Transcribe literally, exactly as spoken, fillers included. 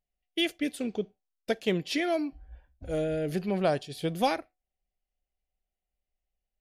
І в підсумку таким чином, відмовляючись від вар,